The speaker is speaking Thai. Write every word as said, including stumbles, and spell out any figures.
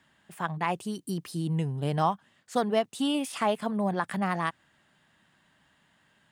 ฟังได้ที่ อี พี หนึ่งเลยเนาะส่วนเว็บที่ใช้คำนวณลัคนาลัตน์